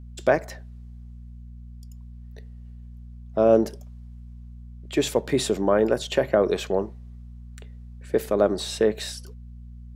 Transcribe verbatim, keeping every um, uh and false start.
inspect, and just for peace of mind, let's check out this one, fifth, eleventh, sixth.